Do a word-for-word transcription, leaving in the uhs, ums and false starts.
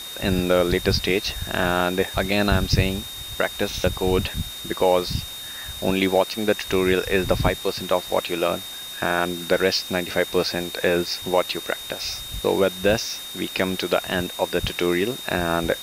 in the later stage. And again I'm saying practice the code, because only watching the tutorial is the five percent of what you learn, and the rest ninety-five percent is what you practice. So with this we come to the end of the tutorial, and